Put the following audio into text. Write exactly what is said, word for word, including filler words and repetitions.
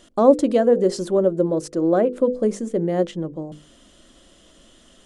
Altogether, this is one of the most delightful places imaginable.